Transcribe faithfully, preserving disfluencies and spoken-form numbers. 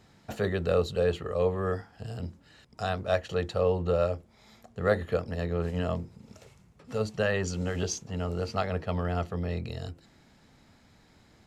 I figured those days were over, and I actually told uh, the record company, I go, you know, those days, and they're just, you know, that's not going to come around for me again.